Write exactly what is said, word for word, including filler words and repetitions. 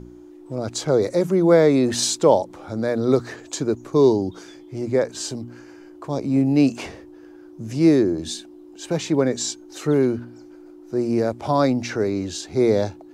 Well, I tell you, everywhere you stop and then look to the pool, you get some quite unique views, especially when it's through the uh, pine trees here